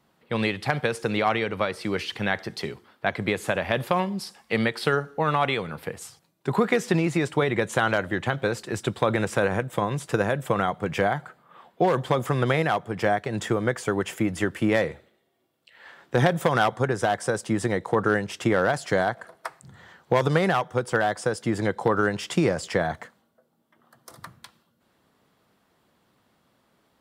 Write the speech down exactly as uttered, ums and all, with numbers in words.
You'll need a Tempest and the audio device you wish to connect it to. That could be a set of headphones, a mixer, or an audio interface. The quickest and easiest way to get sound out of your Tempest is to plug in a set of headphones to the headphone output jack, or plug from the main output jack into a mixer which feeds your P A. The headphone output is accessed using a quarter inch T R S jack, while the main outputs are accessed using a quarter inch T S jack.